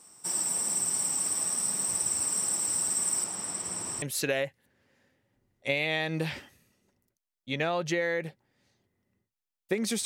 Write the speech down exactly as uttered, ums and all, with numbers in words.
today. And, you know, Jared, things are